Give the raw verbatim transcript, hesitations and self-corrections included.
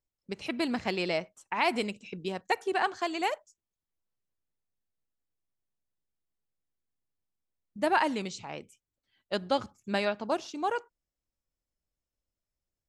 بتحبي المخللات، عادي انك تحبيها. بتاكلي بقى مخللات؟ ده بقى اللي مش عادي. الضغط ما يعتبرش مرض.